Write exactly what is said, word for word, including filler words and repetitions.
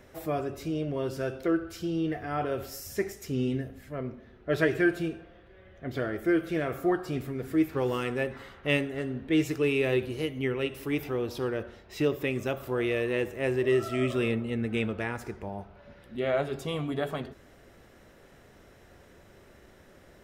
Uh, the team was uh, thirteen out of sixteen from, or sorry, thirteen. I'm sorry, thirteen out of fourteen from the free throw line. That and and basically uh, hitting your late free throws sort of sealed things up for you, as as it is usually in, in the game of basketball. Yeah, as a team, we definitely